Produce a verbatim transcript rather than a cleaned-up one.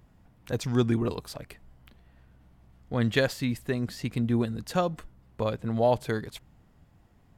That's really what it looks like. When Jesse thinks he can do it in the tub, but then Walter gets